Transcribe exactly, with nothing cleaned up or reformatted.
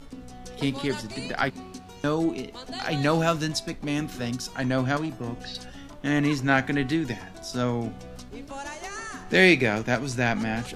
Can't care. I know it, I know how Vince McMahon thinks. I know how he books, and he's not going to do that. So there you go. That was that match.